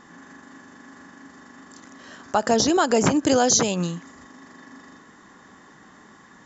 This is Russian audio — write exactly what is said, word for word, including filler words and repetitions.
покажи магазин приложений